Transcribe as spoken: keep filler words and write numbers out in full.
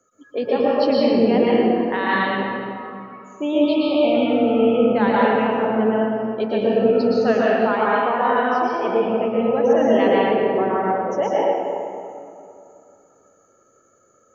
এটা হচ্ছে বিজ্ঞান and C G M P diagram আপনারা এটা হচ্ছে সার্টিফাইড করা আছে এবং এটা ইউএসএ ল্যাবে করা হচ্ছে